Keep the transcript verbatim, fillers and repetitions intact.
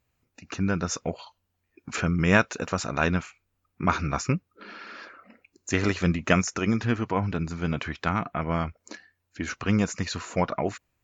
die Kinder das auch vermehrt etwas alleine machen lassen. Sicherlich, wenn die ganz dringend Hilfe brauchen, dann sind wir natürlich da, aber wir springen jetzt nicht sofort auf.